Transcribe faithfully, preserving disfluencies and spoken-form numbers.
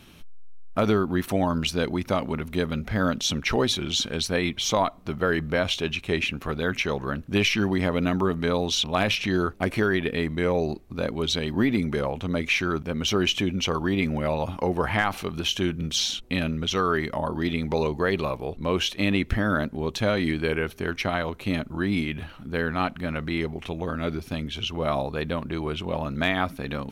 other reforms that we thought would have given parents some choices as they sought the very best education for their children. This year we have a number of bills. Last year I carried a bill that was a reading bill to make sure that Missouri students are reading well. Over half of the students in Missouri are reading below grade level. Most any parent will tell you that if their child can't read, they're not going to be able to learn other things as well. They don't do as well in math. They don't